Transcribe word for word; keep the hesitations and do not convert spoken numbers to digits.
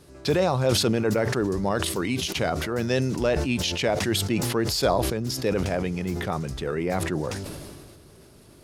Today I'll have some introductory remarks for each chapter and then let each chapter speak for itself instead of having any commentary afterward.